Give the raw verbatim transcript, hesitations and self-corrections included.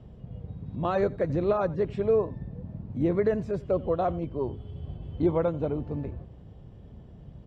మా యొక్క జిల్లా అధ్యక్షులు ఎవిడెన్సెస్తో కూడా మీకు ఇవ్వడం జరుగుతుంది.